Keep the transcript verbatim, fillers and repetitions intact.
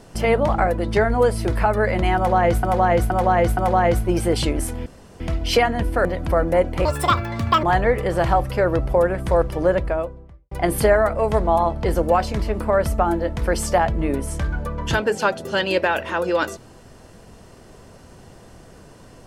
Table are the journalists who cover and analyze, analyze, analyze, analyze these issues. Shannon Ferdinand for MedPage. Leonard is a healthcare reporter for Politico. And Sarah Overmall is a Washington correspondent for Stat News. Trump has talked plenty about how he wants